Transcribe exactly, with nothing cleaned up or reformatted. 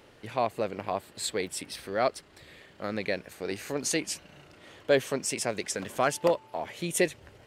the half leather and half suede seats throughout. And again, for the front seats, both front seats have the extended thigh support, are heated.